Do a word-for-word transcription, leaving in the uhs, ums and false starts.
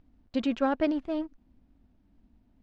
Did you drop anything?